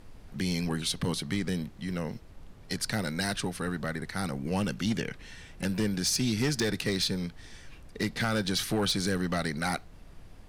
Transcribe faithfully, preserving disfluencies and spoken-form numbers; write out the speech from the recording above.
being where you're supposed to be, then, you know, it's kind of natural for everybody to kind of want to be there. And then to see his dedication, it kind of just forces everybody not